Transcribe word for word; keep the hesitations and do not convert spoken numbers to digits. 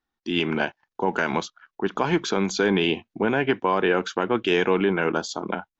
intiimne kogemus, kuid kahjuks on see nii mõnegi paari jaoks väga keeruline ülesanne.